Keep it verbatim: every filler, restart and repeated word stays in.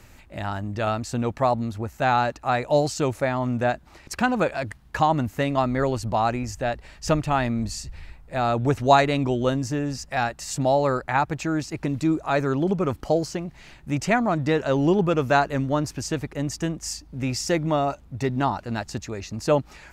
And um, so no problems with that. I also found that it's kind of a, a common thing on mirrorless bodies that sometimes uh, with wide-angle lenses at smaller apertures, it can do either a little bit of pulsing. The Tamron did a little bit of that in one specific instance. The Sigma did not in that situation. So